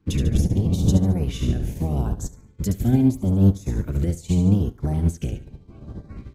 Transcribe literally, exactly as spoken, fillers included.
Each generation of frogs defines the nature of this unique landscape.